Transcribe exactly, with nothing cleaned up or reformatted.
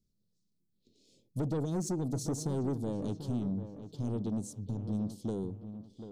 With the rising of the Sisai River I came, carried in its bubbling flow.